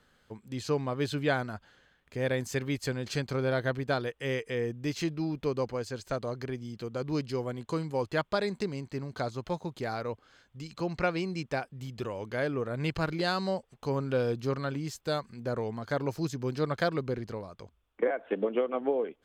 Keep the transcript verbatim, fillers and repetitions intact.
di Somma Vesuviana, che era in servizio nel centro della capitale, è eh, deceduto dopo essere stato aggredito da due giovani coinvolti apparentemente in un caso poco chiaro di compravendita di droga. E allora ne parliamo con il giornalista da Roma, Carlo Fusi. Buongiorno Carlo e ben ritrovato. Grazie, buongiorno a voi.